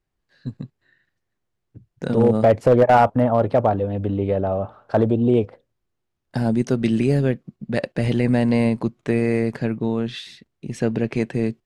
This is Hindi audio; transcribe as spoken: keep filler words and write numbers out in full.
तो तो पेट्स वगैरह आपने और क्या पाले हुए हैं बिल्ली के अलावा? खाली बिल्ली एक? हाँ, अभी तो बिल्ली है, बट पहले मैंने कुत्ते, खरगोश, ये सब रखे थे।